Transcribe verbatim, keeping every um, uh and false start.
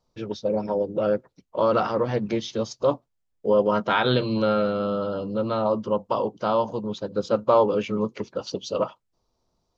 مش بصراحة والله. اه لا، هروح الجيش يا اسطى، وهتعلم آه، ان انا اضرب بقى وبتاع، واخد مسدسات بقى، وابقى جنود في نفسي بصراحة.